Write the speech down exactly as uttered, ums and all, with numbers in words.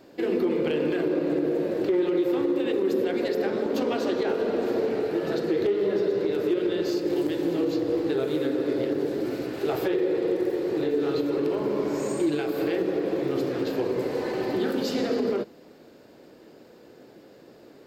comprender que el horizonte de nuestra vida está mucho más allá de nuestras pequeñas aspiraciones y momentos de la vida cotidiana. La fe le transformó y la fe nos transforma. Y yo quisiera compartir